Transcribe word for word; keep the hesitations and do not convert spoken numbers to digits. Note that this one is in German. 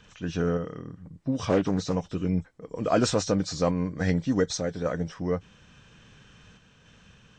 Buchhaltung ist da noch drin und alles, was damit zusammenhängt, die Webseite der Agentur.